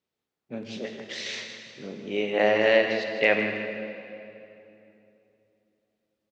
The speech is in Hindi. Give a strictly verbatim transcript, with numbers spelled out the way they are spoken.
अच्छा, तो ये है स्टेम।